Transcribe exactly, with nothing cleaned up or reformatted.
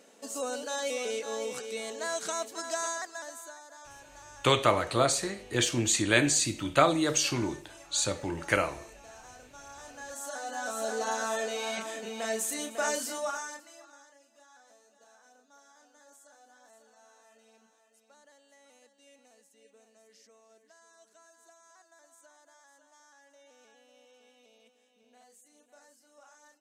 Tota la classe és un silenci total i absolut, sepulcral.